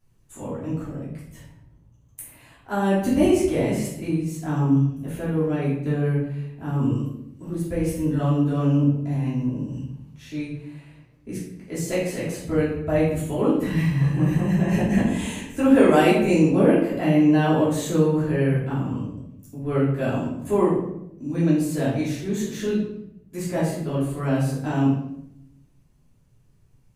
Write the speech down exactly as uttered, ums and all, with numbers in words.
for incorrect. Uh, today's guest is um, a fellow writer um, who's based in London, and she is a sex expert by default through her writing work, and now also her um, work um, for women's uh, issues. She'll discuss it all for us. Um,